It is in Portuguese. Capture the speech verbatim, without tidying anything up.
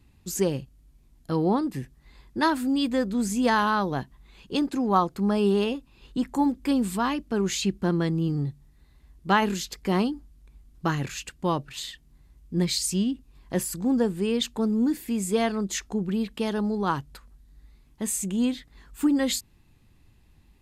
Zé. Aonde? Na avenida do Ziaala, entre o Alto Maé e como quem vai para o Chipamanine. Bairros de quem? Bairros de pobres. Nasci a segunda vez quando me fizeram descobrir que era mulato. A seguir, fui nas